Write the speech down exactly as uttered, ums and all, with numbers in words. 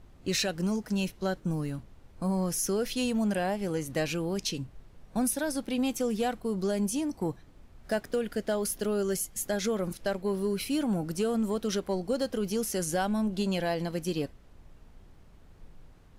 и шагнул к ней вплотную. О, Софья ему нравилась, даже очень. Он сразу приметил яркую блондинку, как только та устроилась стажером в торговую фирму, где он вот уже полгода трудился замом генерального директора.